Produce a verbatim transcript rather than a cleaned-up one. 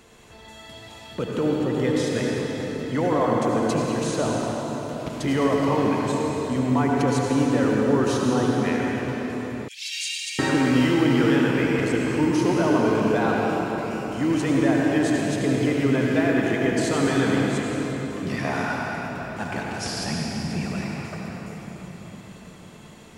But don't forget, Snape, you're armed to the teeth yourself. To your opponents, you might just be their worst nightmare. Between you and your enemy is a crucial element in battle. Using that distance can give you an advantage against some enemies. Yeah, I've got the same feeling.